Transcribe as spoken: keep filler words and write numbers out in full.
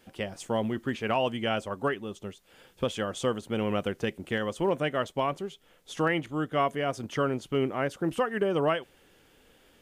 podcast from. We appreciate all of you guys, our great listeners, especially our servicemen and women out there taking care of us. We want to thank our sponsors, Strange Brew Coffee House and Churn and Spoon Ice Cream. Start your day the right way.